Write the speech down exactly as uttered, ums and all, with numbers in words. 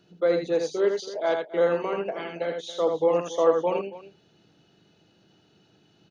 by Jesuits at Clermont and at Sorbonne. Sorbonne.